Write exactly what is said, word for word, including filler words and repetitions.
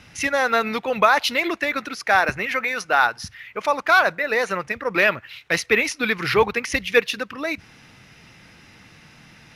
Se na, na, no combate nem lutei contra os caras, nem joguei os dados. Eu falo, cara, beleza, não tem problema. A experiência do livro-jogo tem que ser divertida pro leitor.